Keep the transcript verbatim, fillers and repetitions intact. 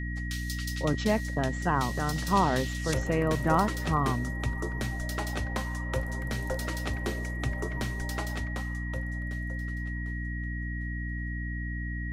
or check us out on cars for sale dot com.